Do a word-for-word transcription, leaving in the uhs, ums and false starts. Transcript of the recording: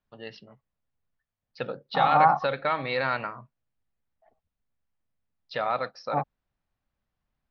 मुझे इसमें। चलो, चार हाँ। अक्षर का मेरा नाम। चार अक्षर।